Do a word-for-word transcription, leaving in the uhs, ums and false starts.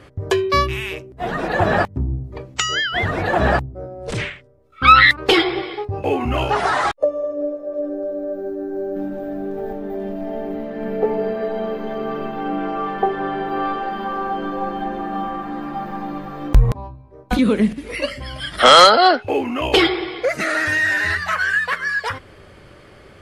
Oh no! Huh? Oh no!